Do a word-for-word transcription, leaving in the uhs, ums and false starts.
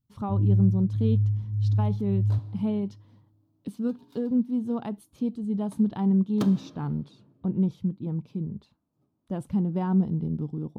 Frau ihren Sohn trägt, streichelt, hält. Es wirkt irgendwie so, als täte sie das mit einem Gegenstand und nicht mit ihrem Kind. Da ist keine Wärme in den Berührungen.